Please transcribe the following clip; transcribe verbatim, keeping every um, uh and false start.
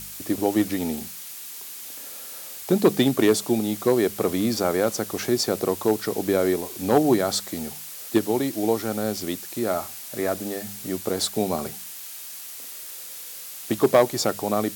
vo Virginii. Tento tím prieskumníkov je prvý za viac ako šesťdesiat rokov, čo objavil novú jaskyňu, kde boli uložené zvitky a riadne ju preskúmali. Vykopávky sa konali